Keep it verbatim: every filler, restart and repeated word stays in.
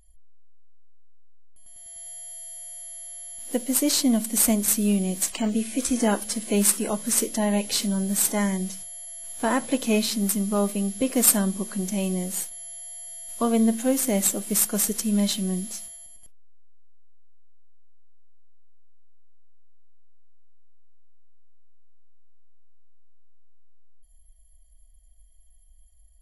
The position of the sensor unit can be fitted up to face the opposite direction on the stand, for applications involving bigger sample containers, or in the process of viscosity measurement.